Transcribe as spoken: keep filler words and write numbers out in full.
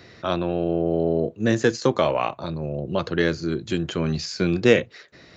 あの、面接とかは、あの、まあ、とりあえず順調に進んで、